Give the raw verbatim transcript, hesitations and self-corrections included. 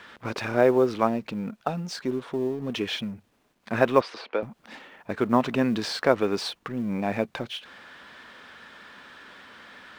But I was like an unskilful magician. I had lost the spell. I could not again discover the spring I had touched.